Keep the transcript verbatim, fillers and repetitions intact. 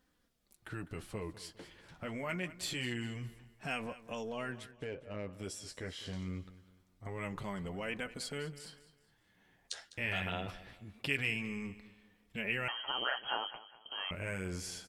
group of folks. I wanted to have a large bit of this discussion on what I'm calling the white episodes, and uh-huh. getting, you know, Aaron as